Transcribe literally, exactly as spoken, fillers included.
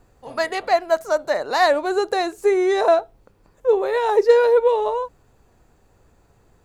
หนูไม่ได้เป็นสเตจแรกหนูเป็นสเตจสี่อะหนูไม่อยากใช่ไหมหมอ